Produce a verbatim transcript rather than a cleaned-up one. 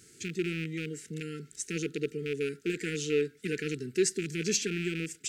pięćdziesiąt jeden milionów na staże podyplomowe lekarzy i lekarzy dentystów, dwadzieścia milionów